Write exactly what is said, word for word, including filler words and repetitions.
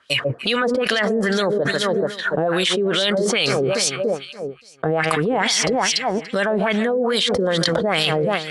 You must take lessons in Milford. I wish you would learn to sing. I acquiesced, but I had no wish to learn to play.